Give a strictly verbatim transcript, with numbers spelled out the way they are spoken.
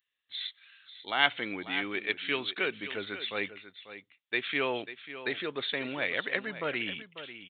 laughing with you, it, it feels good because it's like they feel they feel the same way. Every, everybody